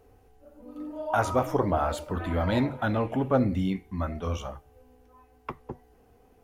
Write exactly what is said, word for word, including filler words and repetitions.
Es va formar esportivament en el Club Andí Mendoza.